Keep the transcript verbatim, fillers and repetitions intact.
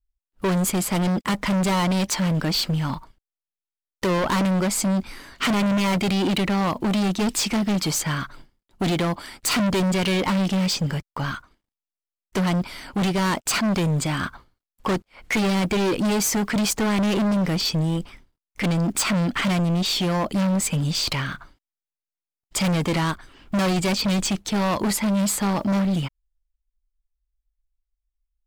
온 세상은 악한 자 안에 처한 것이며 또 아는 것은 하나님의 아들이 이르러 우리에게 지각을 주사 우리로 참된 자를 알게 하신 것과 또한 우리가 참된 자, 곧 그의 아들 예수 그리스도 안에 있는 것이니 그는 참 하나님이시요 영생이시라. 자녀들아, 너희 자신을 지켜 우상에서 멀리하라.